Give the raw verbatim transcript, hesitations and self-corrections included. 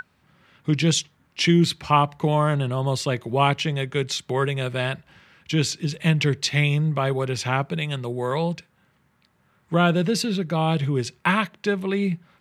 who just chews popcorn and almost like watching a good sporting event, just is entertained by what is happening in the world. Rather, this is a God who is actively